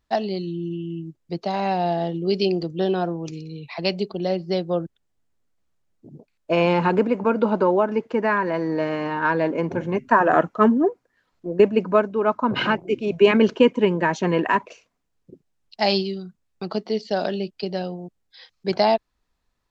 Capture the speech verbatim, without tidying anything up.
لل- بتاع الويدنج بلانر والحاجات دي كلها ازاي برضه؟ آه هجيب لك برضو، هدور لك كده على ال على الانترنت على ارقامهم، وجيب لك برضو رقم حد بيعمل كيترينج عشان الاكل. ايوه، ما كنت لسه اقول لك كده. وبتاع